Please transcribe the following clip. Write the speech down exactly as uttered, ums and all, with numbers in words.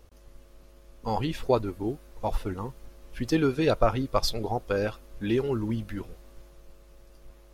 Henri Froidevaux, orphelin, fut élevé à Paris par son grand-père, Léon Louis Buron.